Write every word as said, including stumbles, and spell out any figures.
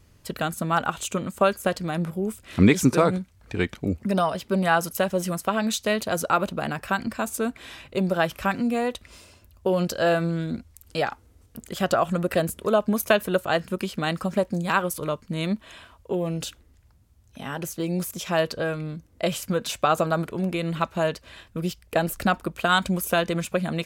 Ich hatte ganz normal acht Stunden Vollzeit in meinem Beruf. Am nächsten ich Tag? Bin, direkt? Oh. Genau, ich bin ja Sozialversicherungsfachangestellte, also arbeite bei einer Krankenkasse im Bereich Krankengeld. Und ähm, ja, ich hatte auch nur begrenzt Urlaub, musste halt für Love Island wirklich meinen kompletten Jahresurlaub nehmen. Und ja, deswegen musste ich halt ähm, echt mit sparsam damit umgehen und habe halt wirklich ganz knapp geplant und musste halt dementsprechend am